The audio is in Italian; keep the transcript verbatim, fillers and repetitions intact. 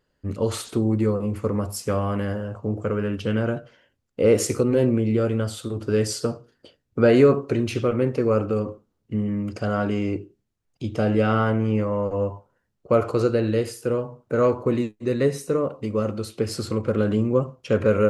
o studio, informazione, comunque robe del genere. E secondo me il migliore in assoluto adesso. Vabbè, io principalmente guardo mh, canali italiani o qualcosa dell'estero, però quelli dell'estero li guardo spesso solo per la lingua, cioè per